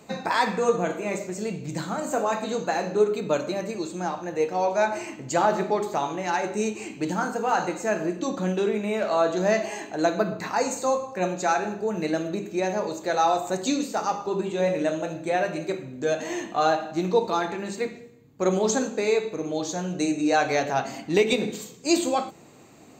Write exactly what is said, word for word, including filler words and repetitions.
Backdoor भर्तियां, specially विधानसभा की जो बैकडोर की भर्तियां थी उसमें आपने देखा होगा जांच रिपोर्ट सामने आई थी। विधानसभा अध्यक्ष रितु खंडूरी ने जो है लगभग ढाई सौ कर्मचारियों को निलंबित किया था। उसके अलावा सचिव साहब को भी जो है निलंबन किया था, जिनके जिनको कंटिन्यूसली प्रमोशन पे प्रमोशन दे दिया गया था। लेकिन इस वक्त